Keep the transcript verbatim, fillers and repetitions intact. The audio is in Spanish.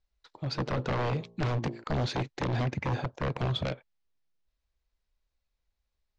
cuando se trata de la gente que conociste, la gente que dejaste de conocer.